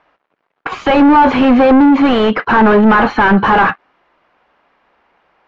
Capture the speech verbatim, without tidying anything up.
Theimlodd hi ddim yn ddig pan oedd Martha'n para.